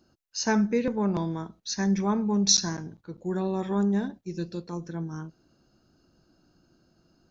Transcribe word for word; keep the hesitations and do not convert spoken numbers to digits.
Sant Pere bon home, Sant Joan bon sant, que cura la ronya i de tot altre mal.